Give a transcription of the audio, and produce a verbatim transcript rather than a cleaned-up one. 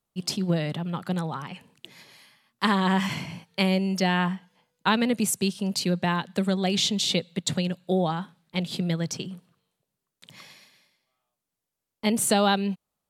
weighty word, I'm not going to lie. Uh, and uh, I'm going to be speaking to you about the relationship between awe and humility. And so um,